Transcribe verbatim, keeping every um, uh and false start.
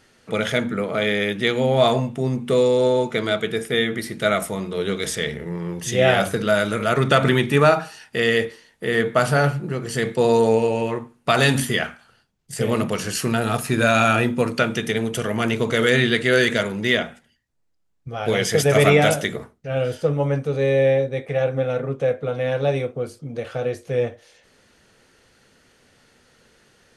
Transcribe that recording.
Por ejemplo, eh, llego a un punto que me apetece visitar a fondo, yo qué sé. mm, Si Ya. haces la, la ruta primitiva, eh, eh, pasas, yo qué sé, por Palencia. Dice, bueno, Sí. pues es una ciudad importante, tiene mucho románico que ver y le quiero dedicar un día. Vale, Pues esto está debería, fantástico. claro, esto es el momento de, de crearme la ruta, de planearla, digo, pues dejar este